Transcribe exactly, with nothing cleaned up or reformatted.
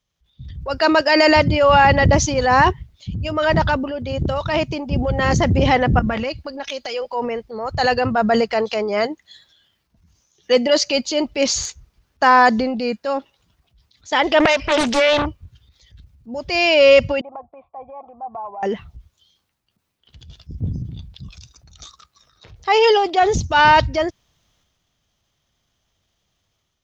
Huwag kang mag-alala, Joanna Dasira. Yung mga nakablue dito, kahit hindi mo na sabihan na pabalik, pag nakita yung comment mo, talagang babalikan ka niyan. Red Rose Kitchen, pista din dito. Saan ka may full game? Buti, eh, pwede magpista dyan, di ba? Bawal. Hi, hello, John Spot. John